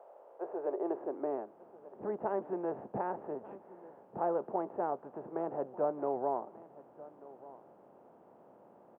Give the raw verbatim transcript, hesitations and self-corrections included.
This is an innocent man. Three times in this passage, Pilate points out that this man had done no wrong.